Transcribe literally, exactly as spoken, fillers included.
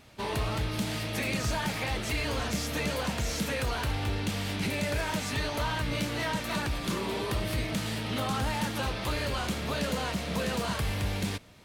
Ты заходила с тыла, с тыла и развела меня как профи, но это было, было, было